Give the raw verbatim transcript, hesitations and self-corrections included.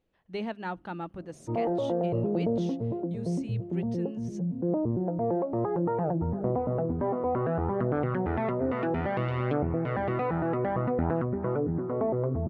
They have now come up with a sketch in which you see Britain's